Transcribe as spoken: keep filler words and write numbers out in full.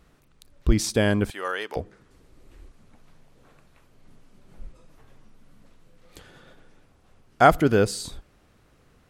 Please stand if you are able. After this,